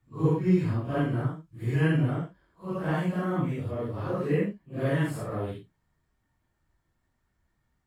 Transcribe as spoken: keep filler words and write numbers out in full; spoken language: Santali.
ᱜᱳᱯᱤ, ᱦᱟᱢᱯᱟᱭᱱᱟ, ᱵᱷᱤᱨᱟᱱᱱᱟ ᱠᱚ ᱛᱟᱦᱮᱸ ᱠᱟᱱᱟ ᱢᱤᱫ ᱦᱚᱲ ᱵᱷᱟᱨᱚᱛ ᱨᱮᱱ ᱜᱟᱭᱟᱱ ᱥᱟᱯᱲᱟᱣᱤᱡ।